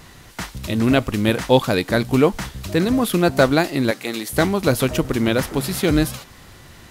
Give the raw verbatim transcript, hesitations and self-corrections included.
En una primer hoja de cálculo tenemos una tabla en la que enlistamos las ocho primeras posiciones